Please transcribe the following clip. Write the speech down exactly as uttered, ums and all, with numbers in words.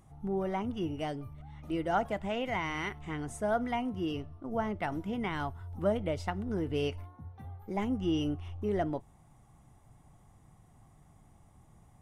mua láng giềng gần. Điều đó cho thấy là hàng xóm láng giềng nó quan trọng thế nào với đời sống người Việt. Láng giềng như là một